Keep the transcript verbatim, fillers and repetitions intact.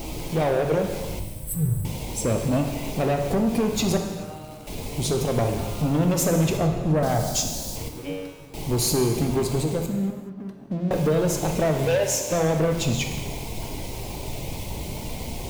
E a obra, certo, né? Ela é a concretização do seu trabalho. Não é necessariamente a arte. Você tem coisas que você quer fazer, uma delas através da obra artística.